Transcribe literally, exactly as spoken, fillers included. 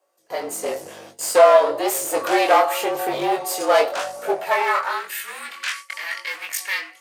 Pensive. So this is a great option for you to like prepare your own food at an expense.